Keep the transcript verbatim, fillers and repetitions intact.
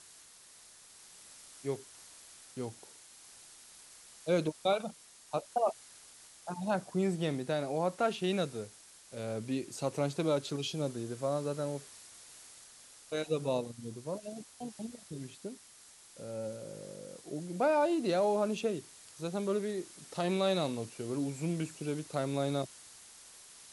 Yok, yok. Evet o galiba. Hatta aha, Queen's Gambit yani o hatta şeyin adı. Ee, bir satrançta bir açılışın adıydı falan zaten o f***ya da bağlanıyordu falan. Evet, onu onu izlemiştim. Ee, o bayağı iyiydi ya o hani şey zaten böyle bir timeline anlatıyor. Böyle uzun bir süre bir timeline